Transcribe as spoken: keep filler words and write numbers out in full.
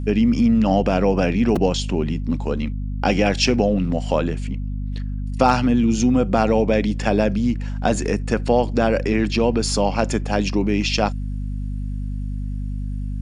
داریم این نابرابری رو باز تولید میکنیم، اگرچه با اون مخالفیم. فهم لزوم برابری طلبی از اتفاق در ارجاع به ساحت تجربه شخص